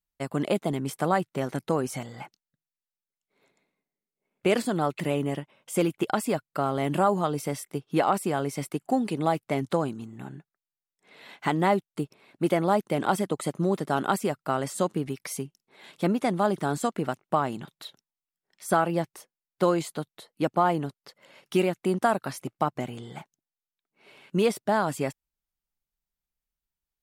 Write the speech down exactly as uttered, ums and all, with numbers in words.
kuin etenemistä laitteelta toiselle. Personal trainer selitti asiakkaalleen rauhallisesti ja asiallisesti kunkin laitteen toiminnon. Hän näytti, miten laitteen asetukset muutetaan asiakkaalle sopiviksi ja miten valitaan sopivat painot. Sarjat, toistot ja painot kirjattiin tarkasti paperille. Mies pääasiassa